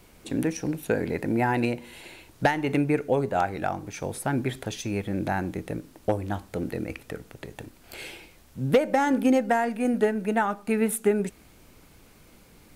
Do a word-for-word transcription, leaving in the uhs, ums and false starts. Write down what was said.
Şimdi şunu söyledim, yani ben dedim bir oy dahil almış olsam bir taşı yerinden dedim oynattım demektir bu dedim. Ve ben yine belgindim, yine aktivistim.